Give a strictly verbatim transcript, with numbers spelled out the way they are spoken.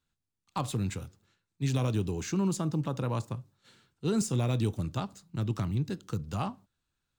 Absolut niciodată. Nici la Radio douăzeci și unu nu s-a întâmplat treaba asta. Însă la Radio Contact, mi-aduc aminte că da,